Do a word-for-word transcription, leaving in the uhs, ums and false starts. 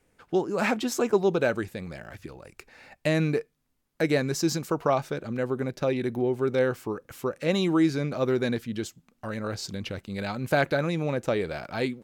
Well, you'll have just like a little bit of everything there, I feel like. And again, this isn't for profit. I'm never going to tell you to go over there for, for any reason other than if you just are interested in checking it out. In fact, I don't even want to tell you that. I